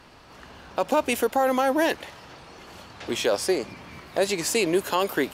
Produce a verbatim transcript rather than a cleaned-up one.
a puppy for part of my rent. We shall see. As you can see, new concrete